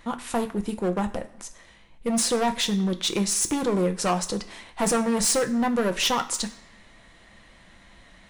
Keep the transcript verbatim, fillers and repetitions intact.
not fight with equal weapons. Insurrection, which is speedily exhausted, has only a certain number of shots to